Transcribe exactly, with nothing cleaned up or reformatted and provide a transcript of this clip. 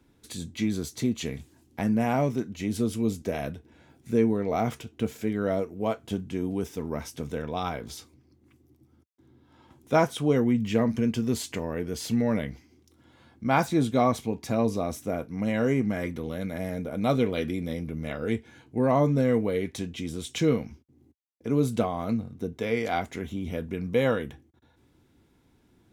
to Jesus' teaching, and now that Jesus was dead, they were left to figure out what to do with the rest of their lives. That's where we jump into the story this morning. Matthew's Gospel tells us that Mary Magdalene and another lady named Mary were on their way to Jesus' tomb. It was dawn, the day after he had been buried.